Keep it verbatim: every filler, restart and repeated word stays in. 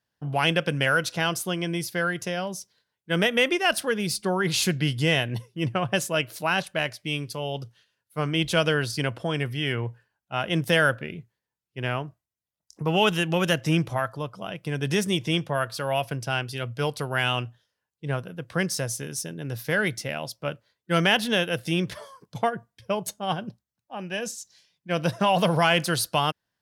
wind up in marriage counseling in these fairy tales. You know, may- maybe that's where these stories should begin, you know, as like flashbacks being told from each other's, you know, point of view uh, in therapy, you know. But what would the, what would that theme park look like? You know, the Disney theme parks are oftentimes, you know, built around, you know, the, the princesses and, and the fairy tales. But, you know, imagine a, a theme park built on on this. You know, the, all the rides are sponsored